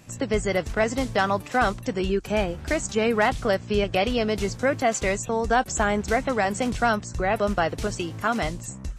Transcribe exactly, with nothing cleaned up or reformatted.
The visit of President Donald Trump to the U K. Chris J. Ratcliffe via Getty Images. Protesters hold up signs referencing Trump's "grab 'em by the pussy" comments.